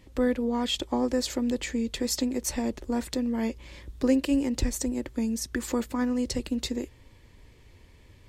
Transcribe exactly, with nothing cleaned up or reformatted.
Bird watched all this from the tree, twisting its head left and right, blinking and testing its wings, before finally taking to the